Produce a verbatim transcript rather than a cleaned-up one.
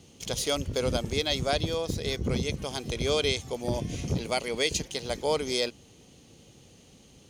Pero también hay varios eh, proyectos anteriores como el barrio Becher, que es la Corvi, el